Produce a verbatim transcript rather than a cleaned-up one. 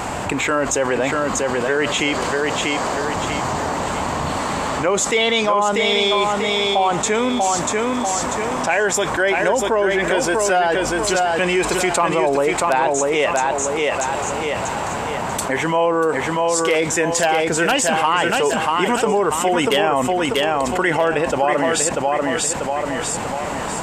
Insurance, everything. Insurance, everything. Very cheap, very cheap, very cheap. No standing, no on, standing the on the pontoons. pontoons. pontoons. Tires look great. Tires no corrosion because no it's, uh, it's just uh, been used a few times on a lake. That's it. That's it. That's it. There's your motor. There's your motor. Skegs intact because they're nice and high. Nice so and high. Even with the motor fully down, fully down, it's pretty hard to hit the bottom. Hard to hit the bottom of your.